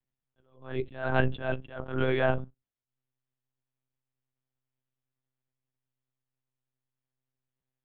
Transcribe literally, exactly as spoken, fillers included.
Hello भाई, क्या हाल चाल, क्या कर रहे हो यार?